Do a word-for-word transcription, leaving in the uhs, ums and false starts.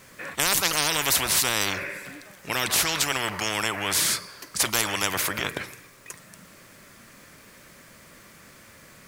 And I think all of us would say, when our children were born, it was, it's a day we'll never forget.